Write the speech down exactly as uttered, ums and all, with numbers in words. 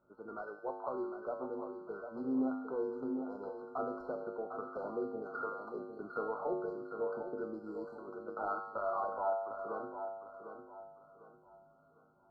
Because no matter what party is in government, they're eating us crazy, and it's unacceptable for families, and it hurts kids. And so we're hoping so we'll consider mediation within the past uh, I V A W for them.